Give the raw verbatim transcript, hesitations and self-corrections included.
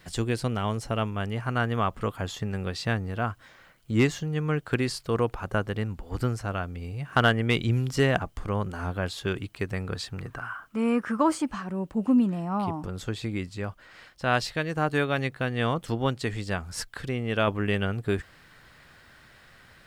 가족에서 나온 사람만이 하나님 앞으로 갈 수 있는 것이 아니라 예수님을 그리스도로 받아들인 모든 사람이 하나님의 임재 앞으로 나아갈 수 있게 된 것입니다. 네, 그것이 바로 복음이네요. 기쁜 소식이지요. 자, 시간이 다 되어가니까요. 두 번째 휘장, 스크린이라 불리는 그